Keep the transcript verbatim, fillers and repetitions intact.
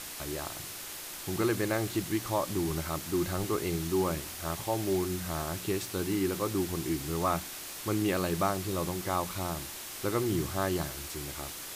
พยานผมก็เลยไปนั่งคิดวิเคราะห์ดูนะครับดูทั้งตัวเองด้วยหาข้อมูลหา case study แล้วก็ดูคนอื่นด้วยว่ามันมีอะไรบ้างที่เราต้องก้าวข้ามแล้วก็มีอยู่ห้าอย่างจริงๆนะครับ